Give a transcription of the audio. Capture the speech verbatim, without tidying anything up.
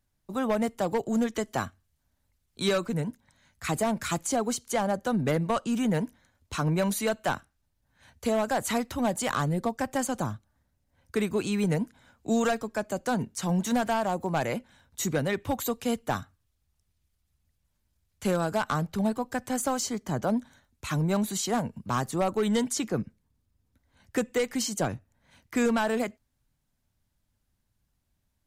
을 원했다고 운을 뗐다. 이어 그는 가장 같이 하고 싶지 않았던 멤버 일 위는 박명수였다. 대화가 잘 통하지 않을 것 같아서다. 그리고 이 위는 우울할 것 같았던 정준하다라고 말해 주변을 폭소케 했다. 대화가 안 통할 것 같아서 싫다던 박명수 씨랑 마주하고 있는 지금. 그때 그 시절 그 말을 했